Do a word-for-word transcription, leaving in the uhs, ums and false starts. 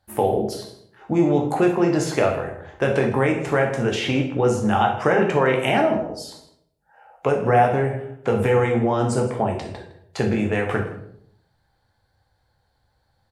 folds, we will quickly discover that the great threat to the sheep was not predatory animals, but rather the very ones appointed to be their protectors.